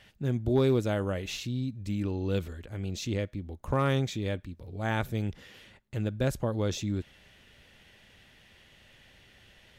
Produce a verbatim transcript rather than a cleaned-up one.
then boy, was I right. She delivered. I mean, she had people crying. She had people laughing. And the best part was she was